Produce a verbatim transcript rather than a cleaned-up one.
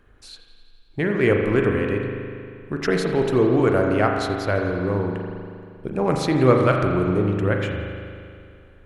nearly obliterated, were traceable to a wood on the opposite side of the road, but no one seemed to have left the wood in any direction.